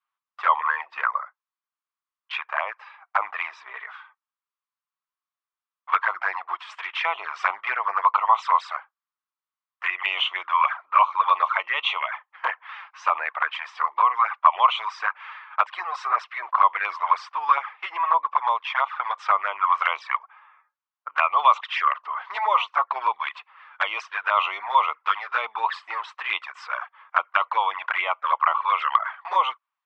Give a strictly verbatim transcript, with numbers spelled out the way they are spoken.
Темное дело. Читает Андрей Зверев. Вы когда-нибудь встречали зомбированного кровососа? Ты имеешь в виду дохлого, но ходячего? Санай прочистил горло, поморщился, откинулся на спинку облезлого стула и, немного помолчав, эмоционально возразил. Да ну вас к черту, не может такого быть. А если даже и может, то не дай бог с ним встретиться. От такого неприятного прохожего может